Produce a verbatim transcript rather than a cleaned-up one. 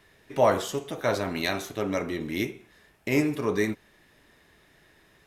Poi sotto casa mia, sotto il mio Airbnb, entro dentro